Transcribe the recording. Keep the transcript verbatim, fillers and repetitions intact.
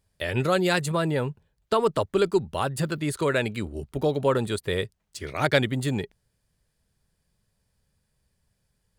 Enron యాజమాన్యం తమ తప్పులకు బాధ్యత తీసుకోవడానికి ఒప్పుకోకపోవడం చూస్తే చిరాకనిపించింది.